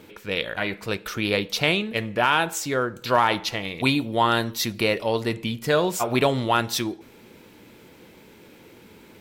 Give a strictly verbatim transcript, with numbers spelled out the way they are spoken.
there. Now you click create chain, and that's your dry chain. We want to get all the details. We don't want to